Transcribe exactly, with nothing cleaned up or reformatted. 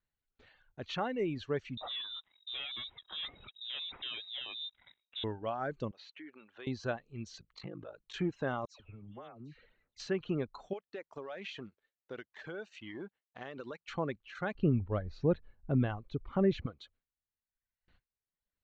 A Chinese refugee who arrived on a student visa in September two thousand one, seeking a court declaration that a curfew and electronic tracking bracelet amount to punishment.